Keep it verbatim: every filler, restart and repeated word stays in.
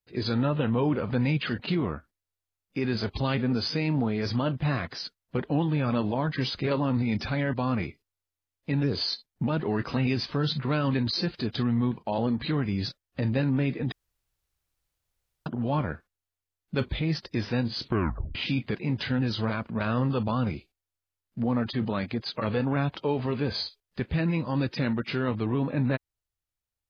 is another mode of the nature cure. It is applied in the same way as mud packs, but only on a larger scale on the entire body. In this, mud or clay is first ground and sifted to remove all impurities, and then made into water. The paste is then spread on a sheet that in turn is wrapped round the body. One or two blankets are then wrapped over this, depending on the temperature of the room and